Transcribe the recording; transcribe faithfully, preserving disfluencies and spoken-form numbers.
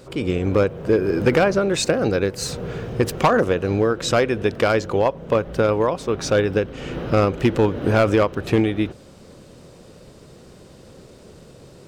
game, but the, the guys understand that it's it's part of it, and we're excited that guys go up, but uh, we're also excited that uh, people have the opportunity